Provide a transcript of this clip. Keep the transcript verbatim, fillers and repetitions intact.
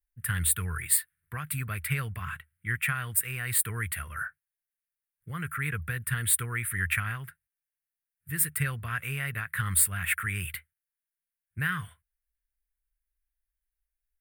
Bedtime Stories, brought to you by Talebot, your child's A I storyteller. Want to create a bedtime story for your child? Visit talebot A I dot com slash create. Now,